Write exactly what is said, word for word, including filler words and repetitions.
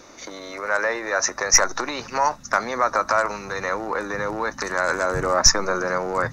y una ley de asistencia al turismo. También va a tratar un D N U, el D N U este, la, la derogación del D N U este.